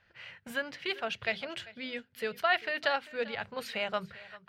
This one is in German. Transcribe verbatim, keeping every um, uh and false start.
sind vielversprechend, wie C O zwei Filter für die Atmosphäre.